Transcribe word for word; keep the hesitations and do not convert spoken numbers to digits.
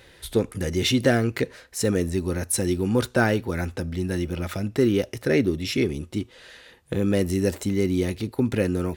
da dieci tank, sei mezzi corazzati con mortai, quaranta blindati per la fanteria e tra i dodici e i venti eh, mezzi d'artiglieria, che comprendono